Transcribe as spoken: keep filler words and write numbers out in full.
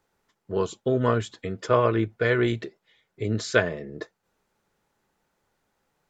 was almost entirely buried in sand.